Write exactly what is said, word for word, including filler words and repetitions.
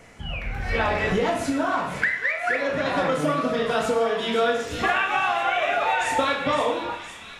Yes, you have. We're going to play a couple of songs, I think, if that's alright with you guys. Spag Bowl.